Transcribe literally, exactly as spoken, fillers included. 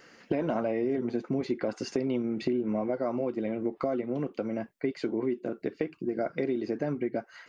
Lennale jäi eelmisest muusikaastast enim silma väga moodi läinud vokaali moonutamine kõiksugu huvitavate efektidega, erilise tämbriga